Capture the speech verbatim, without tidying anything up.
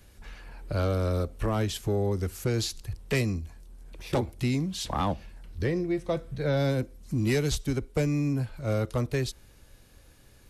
uh, prize for the first ten sure. top teams. Wow. Then we've got uh, nearest to the pin uh, contest.